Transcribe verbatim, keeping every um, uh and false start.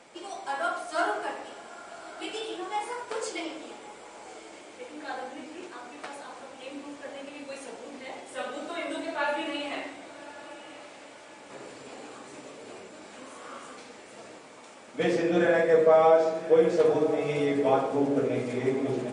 कि वो अडॉप्ट जरूर करती, लेकिन इन्होंने ऐसा कुछ नहीं किया। लेकिन कादम्बरी जी, आपके पास आपका क्लेम प्रूव करने के लिए कोई सबूत है? सबूत तो इंदु के पास भी नहीं है। मिस इंदु रैना के पास कोई सबूत नहीं है ये बात प्रूव करने के लिए कि उसने